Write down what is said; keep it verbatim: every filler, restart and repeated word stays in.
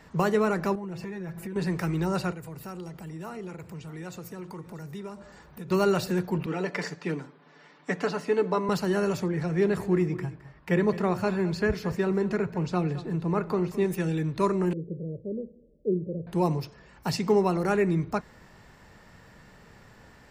Va a llevar a cabo una serie de acciones encaminadas a reforzar la calidad y la responsabilidad social corporativa de todas las sedes culturales que gestiona. Estas acciones van más allá de las obligaciones jurídicas. Queremos trabajar en ser socialmente responsables, en tomar conciencia del entorno en el que trabajamos e interactuamos, así como valorar el impacto